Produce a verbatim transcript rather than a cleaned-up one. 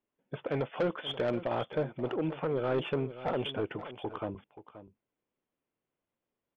ist eine Volkssternwarte mit umfangreichem Veranstaltungsprogramm.